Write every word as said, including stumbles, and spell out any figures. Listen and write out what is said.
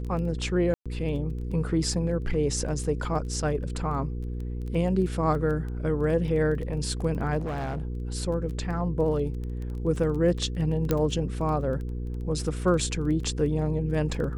on the trio came, increasing their pace as they caught sight of Tom. Andy Fogger, a red-haired and squint-eyed lad, a sort of town bully with a rich and indulgent father, was the first to reach the young inventor.